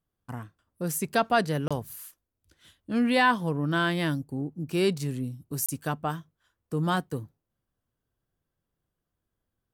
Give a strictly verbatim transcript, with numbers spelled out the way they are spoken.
Osikapa jollof. Nri a hụrụ n'anya nke ejiri osikapa, tomato